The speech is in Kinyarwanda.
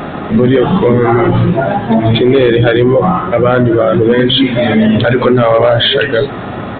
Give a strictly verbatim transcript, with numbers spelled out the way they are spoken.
muri iyo kontineri harimo abandi bantu benshi ariko ntawabashaga